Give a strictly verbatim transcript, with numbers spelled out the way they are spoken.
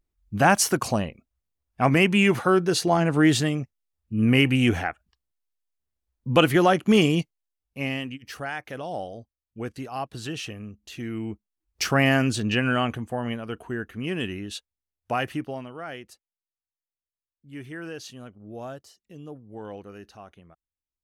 That's the claim. Now, maybe you've heard this line of reasoning, maybe you haven't. But if you're like me and you track at all with the opposition to trans and gender nonconforming and other queer communities by people on the right, you hear this and you're like, what in the world are they talking about?